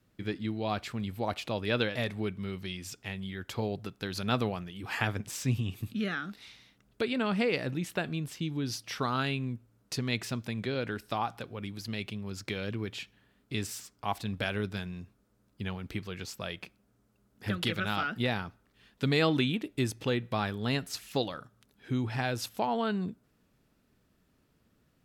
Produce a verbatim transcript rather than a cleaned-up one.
that you watch when you've watched all the other Ed Wood movies and you're told that there's another one that you haven't seen. Yeah. But, you know, hey, at least that means he was trying to make something good or thought that what he was making was good, which is often better than, you know, when people are just like, have Don't given give up. Fuck. Yeah. The male lead is played by Lance Fuller, who has fallen